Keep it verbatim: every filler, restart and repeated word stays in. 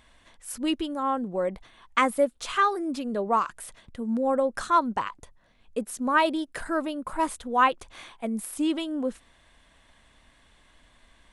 sweeping onward as if challenging the rocks to mortal combat, its mighty curving crest white and seething with